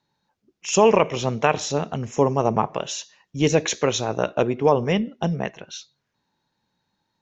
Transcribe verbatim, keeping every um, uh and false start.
Sol representar-se en forma de mapes i és expressada habitualment en metres.